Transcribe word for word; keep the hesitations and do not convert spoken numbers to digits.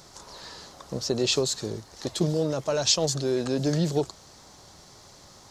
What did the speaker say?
Donc c'est des choses que, que tout le monde n'a pas la chance de, de, de vivre au